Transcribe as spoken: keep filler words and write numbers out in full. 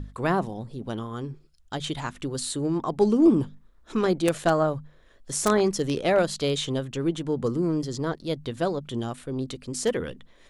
Gravel, he went on. I should have to assume a balloon. My dear fellow, the science of the aerostation of dirigible balloons is not yet developed enough for me to consider it.